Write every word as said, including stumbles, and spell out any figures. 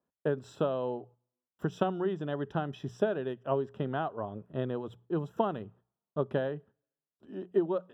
and so for some reason, every time she said it, it always came out wrong, and it was it was funny. Okay, it, it was